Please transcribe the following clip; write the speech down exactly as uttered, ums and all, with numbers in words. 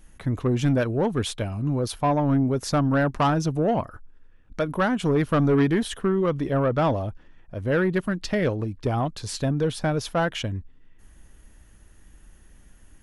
conclusion that Wolverstone was following with some rare prize of war. But gradually, from the reduced crew of the Arabella, a very different tale leaked out to stem their satisfaction